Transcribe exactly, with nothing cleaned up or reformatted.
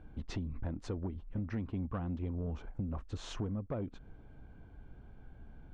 eighteen pence a week and drinking brandy and water enough to swim a boat.